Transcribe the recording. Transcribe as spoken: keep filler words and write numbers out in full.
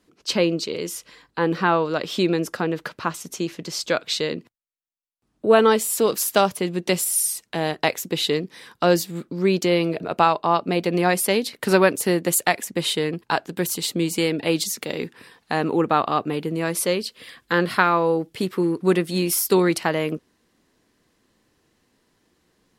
changes and how like humans' kind of capacity for destruction. When I sort of started with this uh, exhibition, I was r- reading about art made in the Ice Age, because I went to this exhibition at the British Museum ages ago, um, all about art made in the Ice Age, and how people would have used storytelling.